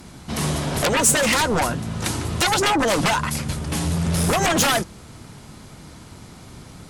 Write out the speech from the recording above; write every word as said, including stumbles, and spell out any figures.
And once they had one, there was no going back. No one tried